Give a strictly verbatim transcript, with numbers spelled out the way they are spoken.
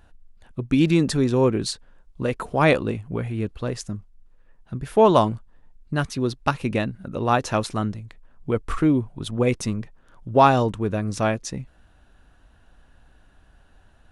obedient to his orders, lay quietly where he had placed them. And before long, Natty was back again at the lighthouse landing, where Prue was waiting, wild with anxiety.